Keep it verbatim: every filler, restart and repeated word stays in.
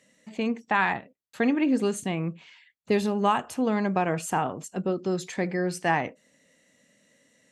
I think that for anybody who's listening, there's a lot to learn about ourselves, about those triggers that